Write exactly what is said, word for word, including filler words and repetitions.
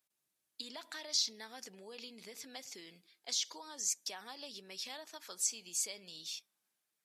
Ilaq arrac-nneɣ ad mwalin d atmaten acku azekka ala gma-k ara tafeḍ s idisan-ik.